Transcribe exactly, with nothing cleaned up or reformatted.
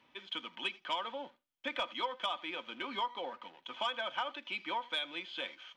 To the Bleak Carnival? Pick up your copy of the New York Oracle to find out how to keep your family safe.